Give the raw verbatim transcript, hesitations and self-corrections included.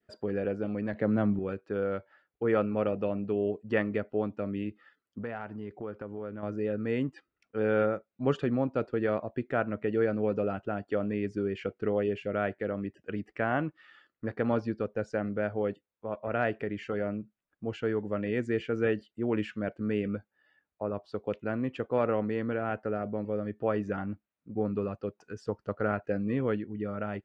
spoilerezem, hogy nekem nem volt ö, olyan maradandó gyenge pont, ami beárnyékolta volna az élményt. Ö, most, hogy mondtad, hogy a, a Picardnak egy olyan oldalát látja a néző és a Troi és a Riker, amit ritkán, nekem az jutott eszembe, hogy a, a Riker is olyan mosolyogva néz, és ez egy jól ismert mém alap szokott lenni, csak arra a mémre általában valami pajzán gondolatot szoktak rátenni, hogy ugye a